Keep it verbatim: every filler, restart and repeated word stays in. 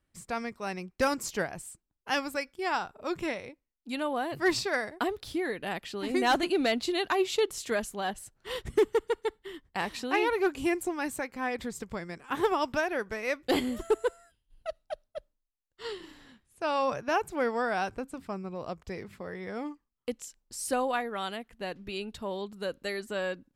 stomach lining. Don't stress. I was like, yeah, okay. You know what? For sure. I'm cured, actually. Now that you mention it, I should stress less. Actually. I gotta go cancel my psychiatrist appointment. I'm all better, babe. So that's where we're at. That's a fun little update for you. It's so ironic that being told that there's a